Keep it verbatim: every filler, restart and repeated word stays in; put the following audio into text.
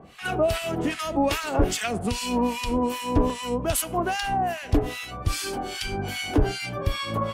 à noite na boate azul. Meu som com